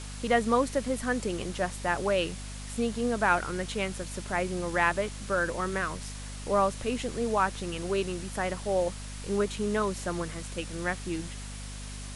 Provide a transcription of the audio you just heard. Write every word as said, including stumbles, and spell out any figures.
He does most of his hunting in just that way, sneaking about on the chance of surprising a rabbit, bird, or mouse, or else patiently watching and waiting beside a hole in which he knows someone has taken refuge.